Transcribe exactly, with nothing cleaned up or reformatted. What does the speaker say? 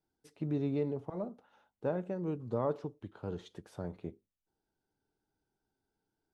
eski biri yeni falan derken böyle daha çok bir karıştık sanki.